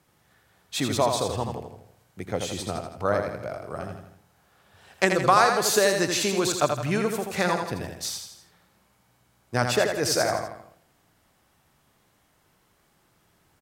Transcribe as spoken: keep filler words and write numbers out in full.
She was also humble because she's not bragging about it, right? And the Bible said that she was of beautiful countenance. Now check this out.